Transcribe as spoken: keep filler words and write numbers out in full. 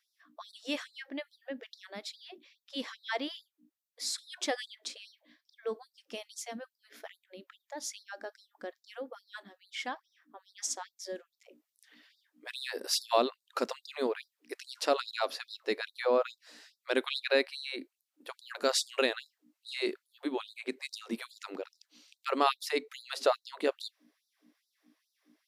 और ये हमें अपने मन में बिठाना चाहिए कि हमारी सोच अगर अच्छी है तो लोगों के कहने से हमें कोई फर्क नहीं पड़ता। सेवा का काम करते रहो, भगवान हमेशा हमारे साथ जरूर थे। मेरे सवाल खत्म तो नहीं हो रही, इतना अच्छा लग रहा है आपसे बातें करके, और मेरे को लग रहा है कि जो पॉडकास्ट सुन रहे हैं ना, ये वो भी बोलेंगे कितनी जल्दी क्यों खत्म कर दी। पर मैं आपसे एक प्रॉमिस चाहता हूँ कि आप